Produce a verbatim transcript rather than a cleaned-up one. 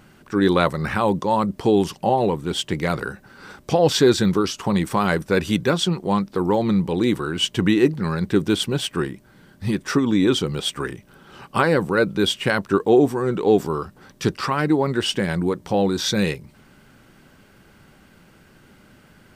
Chapter eleven, how God pulls all of this together. Paul says in verse twenty-five that he doesn't want the Roman believers to be ignorant of this mystery. It truly is a mystery. I have read this chapter over and over to try to understand what Paul is saying.